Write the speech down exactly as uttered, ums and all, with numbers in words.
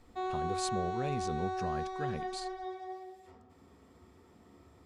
kind of small raisin or dried grapes.